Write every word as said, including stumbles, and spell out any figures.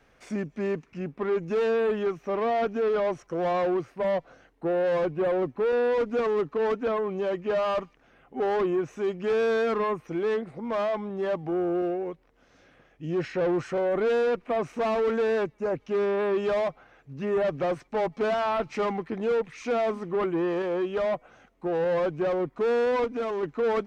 Ці піпки придеє с радиос Клауса, Кодел, кодел, кодел, не герт, ой, сигерос линкс мам не бут. Еще шорета саулетя кеё, деда с попячем кнюпща с гулеё, Кодел, кодел, кодел.